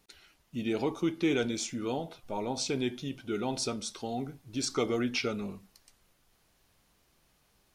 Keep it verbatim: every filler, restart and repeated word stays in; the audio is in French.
Il est recruté l'année suivante par l'ancienne équipe de Lance Armstrong, Discovery Channel.